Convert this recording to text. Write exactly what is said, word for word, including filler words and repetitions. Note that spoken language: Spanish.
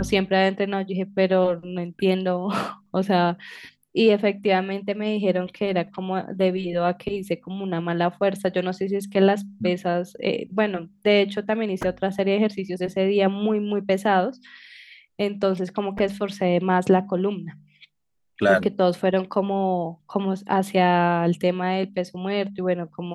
siempre adentro, no, yo dije, pero no entiendo, o sea, y efectivamente me dijeron que era como debido a que hice como una mala fuerza. Yo no sé si es que las pesas, eh, bueno, de hecho también hice otra serie de ejercicios ese día muy, muy pesados, entonces como que esforcé más la columna, porque Claro. todos fueron como, como hacia el tema del peso muerto y bueno, como